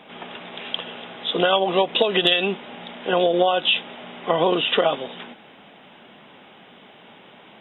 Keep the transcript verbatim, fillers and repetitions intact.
So now we'll go plug it in and we'll watch our hose travel.